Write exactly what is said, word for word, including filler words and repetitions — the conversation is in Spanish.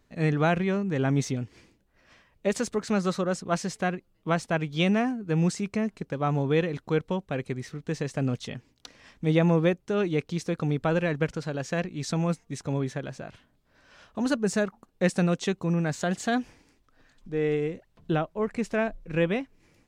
en el barrio de La Misión. Estas próximas dos horas vas a estar, va a estar llena de música que te va a mover el cuerpo para que disfrutes esta noche. Me llamo Beto y aquí estoy con mi padre Alberto Salazar y somos Discomóvil Salazar. Vamos a empezar esta noche con una salsa de la orquesta Rebe.